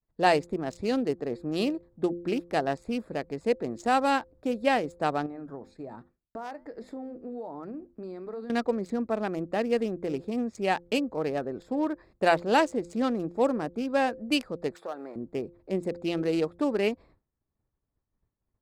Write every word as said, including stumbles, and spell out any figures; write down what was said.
La estimación de tres mil duplica la cifra que se pensaba que ya estaban en Rusia. Park Sung-won, miembro de una comisión parlamentaria de inteligencia en Corea del Sur, tras la sesión informativa, dijo textualmente: en septiembre y octubre